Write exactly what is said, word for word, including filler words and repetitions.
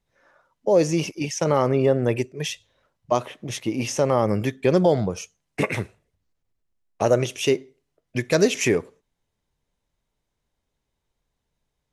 O İh- İhsan Ağa'nın yanına gitmiş. Bakmış ki İhsan Ağa'nın dükkanı bomboş. Adam hiçbir şey, dükkanda hiçbir şey yok.